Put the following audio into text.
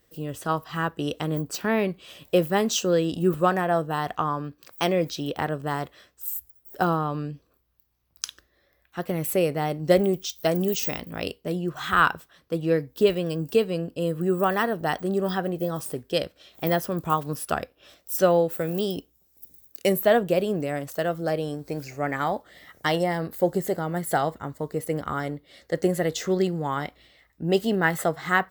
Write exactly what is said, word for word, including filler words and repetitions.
making yourself happy, and in turn eventually you run out of that um energy, out of that um how can I say that that, nut- that nutrient, right, that you have, that you're giving and giving. If you run out of that, then you don't have anything else to give, and that's when problems start. So for me, instead of getting there, instead of letting things run out, I am focusing on myself. I'm focusing on the things that I truly want, making myself happy